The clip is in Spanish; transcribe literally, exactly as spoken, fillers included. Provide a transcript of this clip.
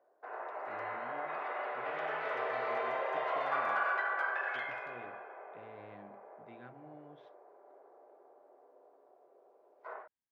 Yo qué sé, eh, digamos,